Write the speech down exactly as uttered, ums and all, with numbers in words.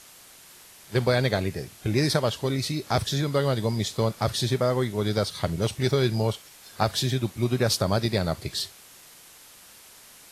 δεν μπορεί να είναι καλύτερη. Πλήρης απασχόληση, αύξηση των πραγματικών μισθών, αύξηση παραγωγικότητας, χαμηλός πληθωρισμός, αύξηση του πλούτου και ασταμάτητη ανάπτυξη.